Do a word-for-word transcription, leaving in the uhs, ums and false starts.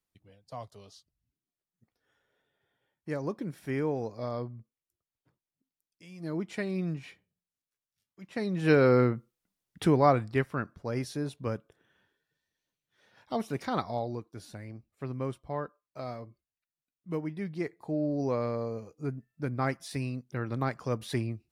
man, talk to us. Yeah, look and feel. Uh, you know, we change, we change uh, to a lot of different places, but I would say they kind of all look the same for the most part. Uh, but we do get cool uh, the the night scene or the nightclub scene